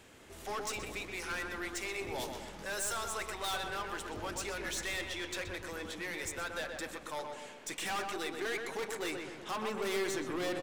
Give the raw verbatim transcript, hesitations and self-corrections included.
fourteen feet behind the retaining wall. Now, that sounds like a lot of numbers, but once you understand geotechnical engineering, it's not that difficult to calculate very quickly how many layers of grid